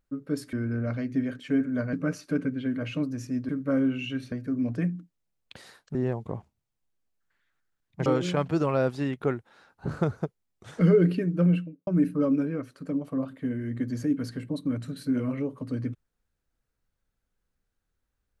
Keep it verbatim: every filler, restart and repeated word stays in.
parce que la réalité virtuelle, la réalité, pas si toi, tu as déjà eu la chance d'essayer de... Bah, je, ça a été augmenté. Ça y est, encore. Je, je suis un Euh, peu dans la vieille école. euh, ok, non, mais je comprends, mais il faut, à mon avis, il va totalement falloir que, que tu essayes, parce que je pense qu'on a tous, euh, un jour, quand on était